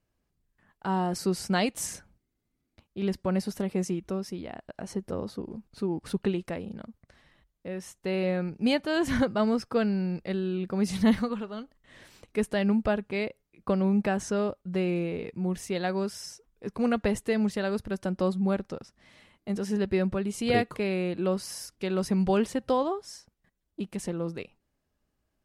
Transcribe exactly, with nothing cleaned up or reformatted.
a sus knights y les pone sus trajecitos y ya hace todo su, su, su clic ahí, ¿no? Este, mientras vamos con el comisionario Gordon, que está en un parque con un caso de murciélagos. Es como una peste de murciélagos, pero están todos muertos. Entonces le pide a un policía que los, que los embolse todos y que se los dé.